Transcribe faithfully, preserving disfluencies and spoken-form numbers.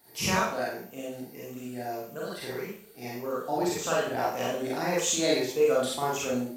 chaplain in, in the uh, military, and we're always excited about that. And the I F C A is big on sponsoring